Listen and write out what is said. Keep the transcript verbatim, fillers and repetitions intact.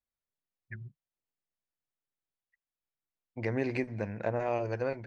جميل جدا. انا غالبا